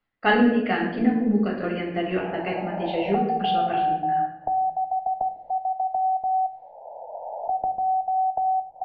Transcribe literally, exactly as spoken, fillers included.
Cal indicar en quina convocatòria anterior d'aquest mateix ajut es va presentar.